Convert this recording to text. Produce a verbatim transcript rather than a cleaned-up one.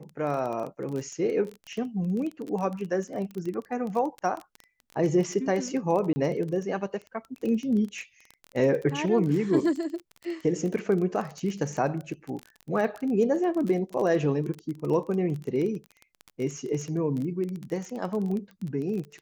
pra, pra você, eu tinha muito o hobby de desenhar. Inclusive, eu quero voltar a exercitar esse Uhum. hobby, né? Eu desenhava até ficar com tendinite. É, eu tinha um Caramba. amigo que ele sempre foi muito artista, sabe? Tipo, uma época ninguém desenhava bem no colégio. Eu lembro que quando- logo quando eu entrei, esse, esse meu amigo, ele desenhava muito bem. Tipo,